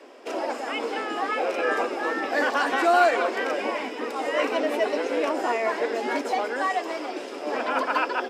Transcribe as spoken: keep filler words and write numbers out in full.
Enjoy! I'm going to set the tree on fire. It takes about a minute.